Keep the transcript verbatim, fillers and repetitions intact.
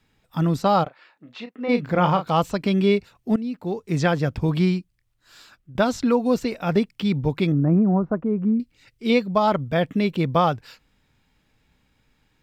अनुसार जितने ग्राहक आ सकेंगे उन्हीं को इजाज़त होगी। दस लोगों से अधिक की बुकिंग नहीं हो सकेगी। एक बार बैठने के बाद